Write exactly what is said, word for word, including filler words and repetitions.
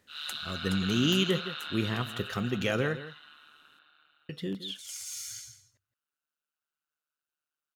uh, the need we have to come together. Attitudes.